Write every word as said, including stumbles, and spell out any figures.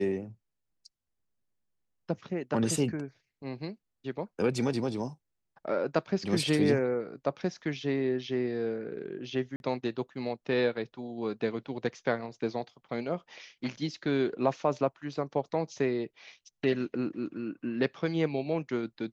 et D'après on d'après ce essaye. que Mhm. Dis-moi. Ouais, dis-moi, dis-moi, dis-moi. Euh, d'après ce que Dis-moi ce que tu veux j'ai dire. euh, d'après ce que j'ai j'ai euh, j'ai vu dans des documentaires et tout, euh, des retours d'expérience des entrepreneurs, ils disent que la phase la plus importante, c'est c'est l- l- l- les premiers moments de, de,